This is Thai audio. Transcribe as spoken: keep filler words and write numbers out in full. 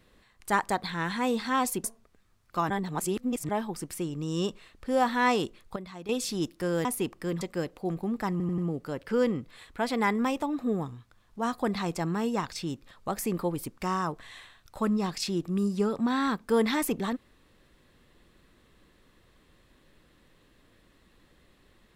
จะจัดหาให้ห้าสิบก่อนวันที่สิบมิถุนายนหนึ่งร้อยหกสิบสี่นี้เพื่อให้คนไทยได้ฉีดเกินห้าสิบเกินจะเกิดภูมิคุ้มกันหมู่เกิดขึ้นเพราะฉะนั้นไม่ต้องห่วงว่าคนไทยจะไม่อยากฉีดวัคซีนโควิด สิบเก้า คนอยากฉีดมีเยอะมากเกินห้าสิบล้าน